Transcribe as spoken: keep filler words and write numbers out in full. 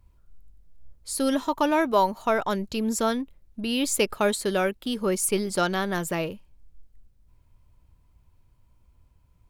চোলসকলৰ বংশৰ অন্তিমজন বীৰ শেখৰ চোলৰ কি হৈছিল জনা নাযায়।